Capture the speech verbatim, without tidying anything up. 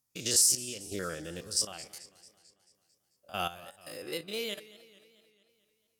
you just see and hear him, and it was like, uh, it made it